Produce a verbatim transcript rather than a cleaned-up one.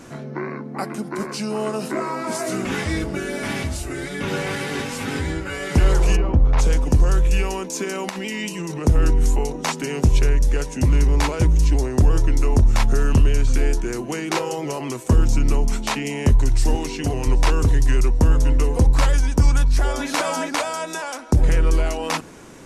I can put you on a it's the remix, remix, remix. Jerkio, take a Perkio and tell me you been hurt before. Stem check, got you living life, but you ain't working though. Hermes said that way long, I'm the first to know. She in control, she want a Birkin, get a Birkin though. Go crazy, do the challenge, show me love now. Can't allow her.